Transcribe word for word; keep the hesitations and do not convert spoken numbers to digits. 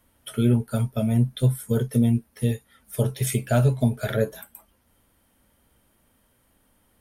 construir un campamento fuertemente fortificado con carretas.